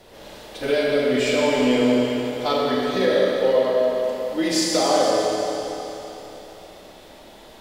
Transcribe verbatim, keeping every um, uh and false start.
Today I'm going to be showing you how to repair or restyle